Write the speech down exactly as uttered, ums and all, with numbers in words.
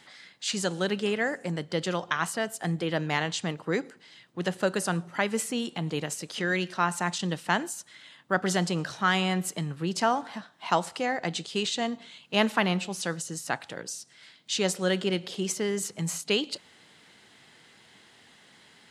She's a litigator in the Digital Assets and Data Management Group with a focus on privacy and data security class action defense, representing clients in retail, healthcare, education, and financial services sectors. She has litigated cases in state